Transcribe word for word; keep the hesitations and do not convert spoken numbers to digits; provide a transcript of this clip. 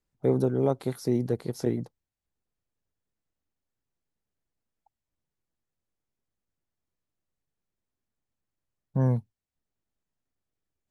ويفضل يقول لك اغسل ايدك اغسل ايدك. مم.